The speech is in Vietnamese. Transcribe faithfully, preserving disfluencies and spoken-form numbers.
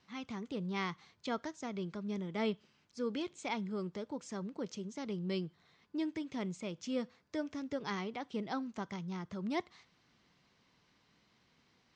hai tháng tiền nhà cho các gia đình công nhân ở đây, dù biết sẽ ảnh hưởng tới cuộc sống của chính gia đình mình. Nhưng tinh thần sẻ chia, tương thân tương ái đã khiến ông và cả nhà thống nhất